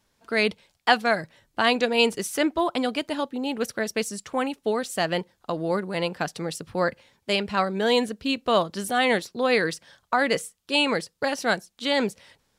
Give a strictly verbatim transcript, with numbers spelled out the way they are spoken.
upgrade ever. Buying domains is simple, and you'll get the help you need with Squarespace's twenty-four seven award-winning customer support. They empower millions of people, designers, lawyers, artists, gamers, restaurants, gyms,